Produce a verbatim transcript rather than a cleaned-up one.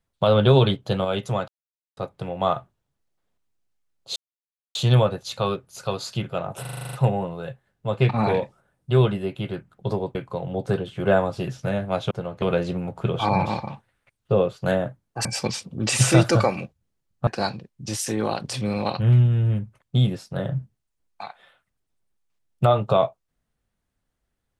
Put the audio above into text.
まあでも料理ってのはいつまで経ってもまあ死ぬまで使う、使うスキルかなと思うので、まあ結構はい。料理できる男結構モテるし羨ましいですね。まあ小学生の兄弟自分も苦労してますし。ああ、そうですね。確かにそうですね。自炊とかも、あとなんで、自炊は自分うーは、ん、いいですね。はい。なんか、